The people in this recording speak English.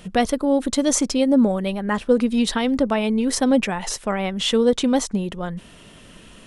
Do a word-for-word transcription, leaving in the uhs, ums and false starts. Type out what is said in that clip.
You'd better go over to the city in the morning, and that will give you time to buy a new summer dress, for I am sure that you must need one.